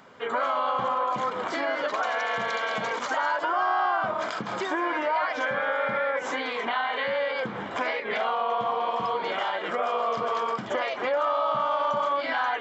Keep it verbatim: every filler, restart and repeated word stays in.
Road to the place I belong, to the Archers United. Take me home, United Road. Take me home.